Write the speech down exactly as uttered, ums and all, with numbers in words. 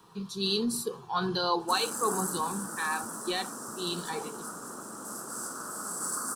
The genes on the Y chromosome have yet been identified.